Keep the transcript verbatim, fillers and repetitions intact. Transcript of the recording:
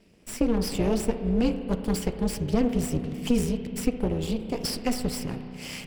silencieuse, mais aux conséquences bien visibles, physiques, psychologiques et sociales.